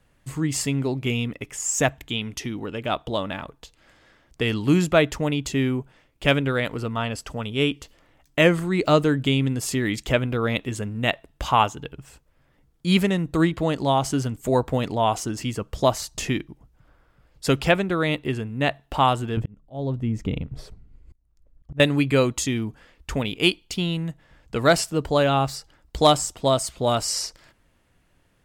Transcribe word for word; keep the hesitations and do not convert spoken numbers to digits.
every single game except game two where they got blown out. They lose by twenty-two. Kevin Durant was a minus twenty-eight. Every other game in the series, Kevin Durant is a net positive. Even in three-point losses and four-point losses, he's a plus two. So Kevin Durant is a net positive in all of these games. Then we go to twenty eighteen, the rest of the playoffs, plus, plus, plus.